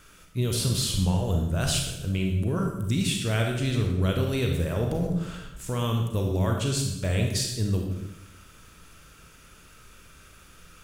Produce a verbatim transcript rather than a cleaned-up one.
you know, some small investment. I mean, we're these strategies are readily available from the largest banks in the